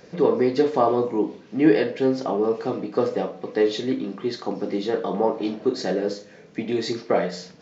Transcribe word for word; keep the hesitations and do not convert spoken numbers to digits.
To a major farmer group, new entrants are welcome because they potentially increase competition among input sellers, reducing price.